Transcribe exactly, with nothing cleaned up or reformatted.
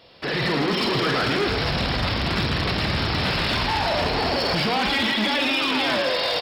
Quer que eu lute contra a galinha? Jockey de galinha!